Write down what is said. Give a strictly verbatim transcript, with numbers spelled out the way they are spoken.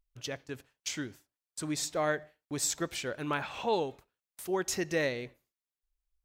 objective truth. So we start with Scripture. And my hope for today